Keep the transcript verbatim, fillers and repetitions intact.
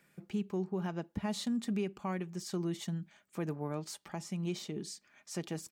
people who have a passion to be a part of the solution for the world's pressing issues, such as